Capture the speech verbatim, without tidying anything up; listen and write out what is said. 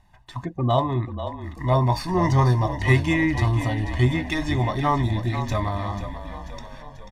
좋겠다. 나는 나는 막 수능 전에 막 백 일 전사, 백 일 깨지고 막 이런 일들 있잖아.